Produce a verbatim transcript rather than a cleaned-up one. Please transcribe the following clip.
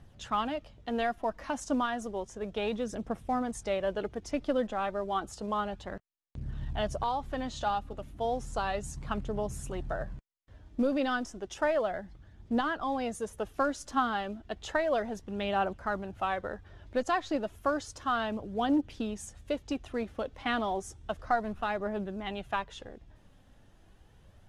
electronic and therefore customizable to the gauges and performance data that a particular driver wants to monitor. And it's all finished off with a full-size, comfortable sleeper. Moving on to the trailer, not only is this the first time a trailer has been made out of carbon fiber, but it's actually the first time one-piece fifty-three foot panels of carbon fiber have been manufactured.